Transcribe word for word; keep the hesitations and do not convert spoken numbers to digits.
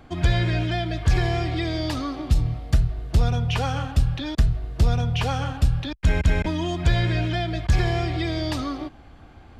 Baby, let me tell you what I'm trying to do, what I'm trying to do. Ooh, baby, let me tell you